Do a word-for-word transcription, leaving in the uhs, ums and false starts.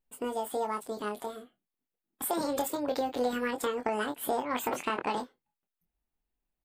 इसमें जैसे ही आवाज़ निकालते हैं। ऐसे ही इंटरेस्टिंग वीडियो के लिए हमारे चैनल को लाइक, शेयर और सब्सक्राइब करें।